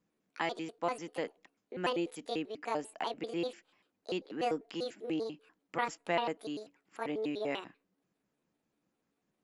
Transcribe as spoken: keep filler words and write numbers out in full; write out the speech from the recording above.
I deposited money today because I believe it will give me prosperity for the new year.